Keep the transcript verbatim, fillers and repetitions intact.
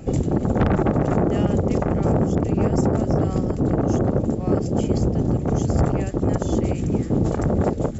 Да, ты прав, что я сказала то, что у вас чисто дружеские отношения.